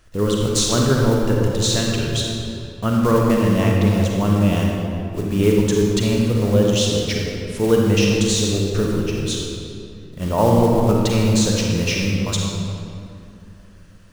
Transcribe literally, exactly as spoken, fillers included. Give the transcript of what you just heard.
There was but slender hope that the dissenters, unbroken and acting as one man, would be able to obtain from the legislature full admission to civil privileges, and all hope of obtaining such admission must